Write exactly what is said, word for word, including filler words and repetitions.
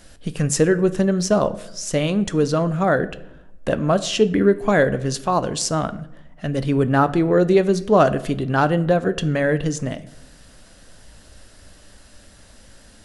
He considered within himself, saying to his own heart, that much should be required of his father's son, and that he would not be worthy of his blood if he did not endeavor to merit his name.